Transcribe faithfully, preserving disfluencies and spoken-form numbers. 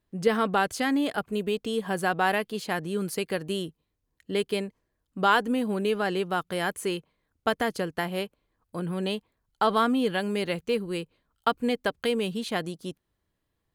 جہاں بادشاہ نے اپنی بیٹی ہزابارہ کی شادی ان سے کر دی لیکن بعد میں ہونے والے واقعات سے پتہ چلتا ہے انہوں نے عوامی رنگ میں رہتے ہوئے اپنے طبقے میں ہی شادی کی۔